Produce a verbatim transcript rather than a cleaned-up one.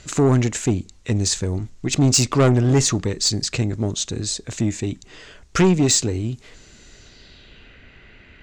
four hundred feet in this film, which means he's grown a little bit since King of Monsters, a few feet. Previously,